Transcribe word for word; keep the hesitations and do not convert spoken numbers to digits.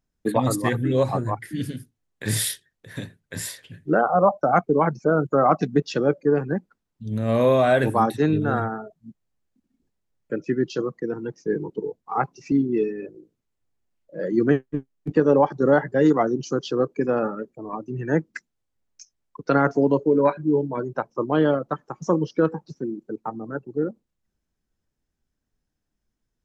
البحر خمس ايام لوحدي والقعدة لوحدك؟ لوحدي. لا رحت قعدت لوحدي فعلا، قعدت في بيت شباب كده هناك. اه عارف وبعدين الشباب. آه، كان في بيت شباب كده هناك في مطروح، قعدت فيه آه، يومين كده لوحدي رايح جاي. بعدين شوية شباب كده كانوا قاعدين هناك، كنت انا قاعد في اوضه فوق لوحدي وهم قاعدين تحت في الميه تحت. حصل مشكله تحت في ال- في الحمامات وكده،